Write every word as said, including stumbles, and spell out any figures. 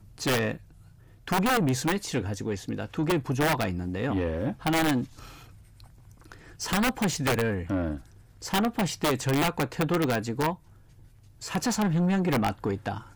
이제 두 개의 미스매치를 가지고 있습니다. 두 개의 부조화가 있는데요. 예. 하나는 산업화 시대를 예. 산업화 시대의 전략과 태도를 가지고 사 차 산업혁명기를 맞고 있다.